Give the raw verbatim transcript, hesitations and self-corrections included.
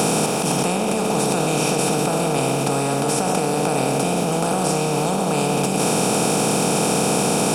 Il tempio custodisce sul pavimento e addossati alle pareti numerosi monumenti